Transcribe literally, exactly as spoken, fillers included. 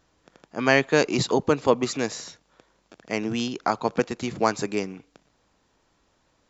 America is open for business and we are competitive once again